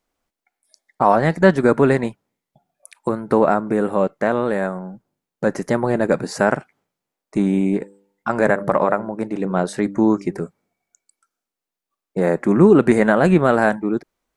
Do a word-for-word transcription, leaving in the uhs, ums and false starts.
Awalnya kita juga boleh nih untuk ambil hotel yang budgetnya mungkin agak besar di anggaran per orang mungkin di lima ratus ribu gitu. Ya dulu lebih enak lagi malahan dulu tuh